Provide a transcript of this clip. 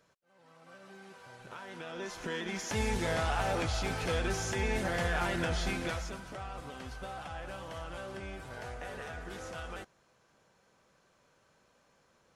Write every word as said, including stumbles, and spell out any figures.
I know this pretty scene girl, I wish you could have seen her. I know she got some problems, but I don't wanna leave her. And every time I